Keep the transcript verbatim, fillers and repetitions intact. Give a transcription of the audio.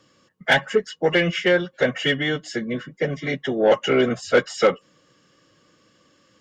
Matrix potential contributes significantly to water in such subsystems.